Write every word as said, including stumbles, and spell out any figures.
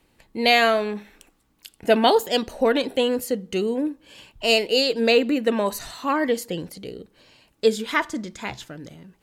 Now, the most important thing to do, and it may be the most hardest thing to do, is you have to detach from them.